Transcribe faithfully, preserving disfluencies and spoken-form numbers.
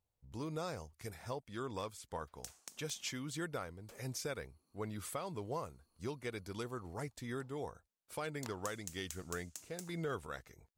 Blue Nile can help your love sparkle. Just choose your diamond and setting. When you've found the one, you'll get it delivered right to your door. Finding the right engagement ring can be nerve-wracking,